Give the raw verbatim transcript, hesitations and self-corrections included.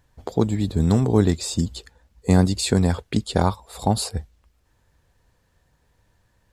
Il a produit de nombreux lexiques et un dictionnaire picard français.